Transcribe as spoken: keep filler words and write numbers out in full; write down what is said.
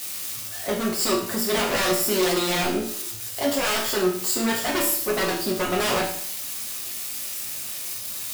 I think too, because we don't really see any um, interaction too much, I guess, with other people, but not with